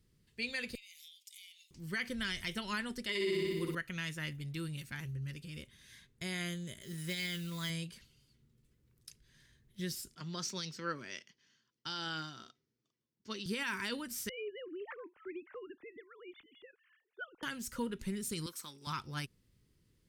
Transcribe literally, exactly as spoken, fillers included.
Being medicated helped and recognize, I don't, I don't think I would recognize I had been doing it if I hadn't been medicated. And then like, just I'm muscling through it. Uh, but yeah, I would say that we have a pretty codependent relationship. Sometimes codependency looks a lot like